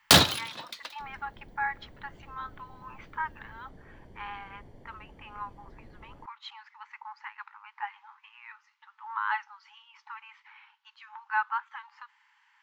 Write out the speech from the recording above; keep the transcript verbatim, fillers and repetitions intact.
E aí você tem mesmo que partir pra cima do Instagram. É, também tem alguns vídeos bem curtinhos que você consegue aproveitar ali no Reels e tudo mais, nos Stories, e divulgar bastante o seu